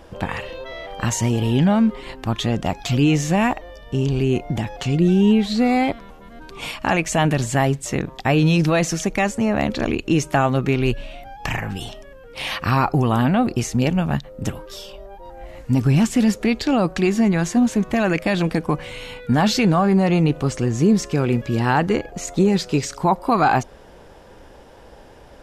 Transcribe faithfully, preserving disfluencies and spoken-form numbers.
par. A sa Irinom počeo da kliza ili da kliže. Aleksandar Zajcev, a i njih dvoje su se kasnije venčali i stalno bili prvi, a Ulanov i Smirnova drugi. Nego ja se raspričala o klizanju, a samo sam htjela da kažem kako naši novinari ni posle zimske olimpijade, skijaških skokova,